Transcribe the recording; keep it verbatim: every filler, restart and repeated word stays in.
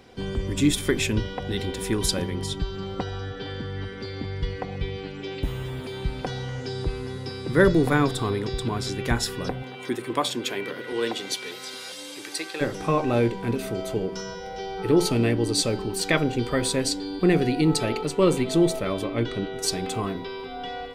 reduced friction leading to fuel savings. Variable valve timing optimises the gas flow through the combustion chamber at all engine speeds, in particular at part load and at full torque. It also enables a so-called scavenging process whenever the intake as well as the exhaust valves are open at the same time.